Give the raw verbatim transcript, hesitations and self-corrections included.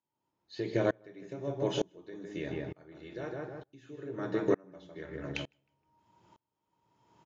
Se caracterizaba por su potencia, habilidad y su remate con ambas piernas.